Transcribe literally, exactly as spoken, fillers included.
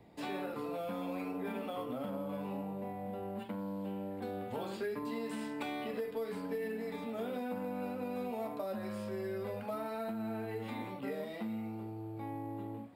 Não, engana não. Você disse que depois deles não apareceu mais.